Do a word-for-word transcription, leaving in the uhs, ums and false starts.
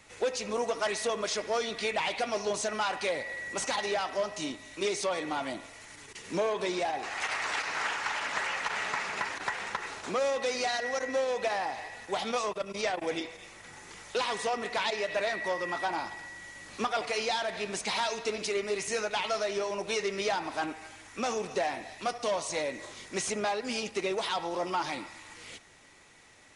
وجه مروق قريسو مشقوين كي دحي كمدلون سن ما اركه مسكحدي يا aqoonti miyay soo hilmaameen moogayaal moogayaal war mooga wax ma oga miyaa wali laxu soo mirkacay dareenkooda maqana maqalka iyo aragii maskaxa u tabin jiray meerisada dhacdada iyo unugyada miyaa maqan ma hurdaan ma tooseen mise maalmihii tagay wax abuuran ma ahayn